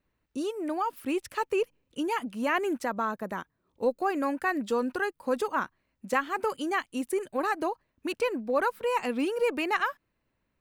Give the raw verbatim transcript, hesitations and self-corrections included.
ᱤᱧ ᱱᱚᱶᱟ ᱯᱷᱨᱤᱡᱽ ᱠᱷᱟᱹᱛᱤᱨ ᱤᱧᱟᱹᱜ ᱜᱮᱭᱟᱱᱤᱧ ᱪᱟᱵᱟ ᱟᱠᱟᱫᱟ ᱾ ᱚᱠᱚᱭ ᱱᱚᱝᱠᱟᱱ ᱡᱚᱱᱛᱨᱚᱭ ᱠᱷᱚᱡᱚᱜᱼᱟ ᱡᱟᱦᱟᱸ ᱫᱚ ᱤᱧᱟᱹᱜ ᱤᱥᱤᱱ ᱚᱲᱟᱜ ᱫᱚ ᱢᱤᱫᱴᱟᱝ ᱵᱚᱨᱚᱯᱷ ᱨᱮᱭᱟᱜ ᱨᱤᱝ ᱨᱮ ᱵᱮᱱᱟᱜᱼᱟ ?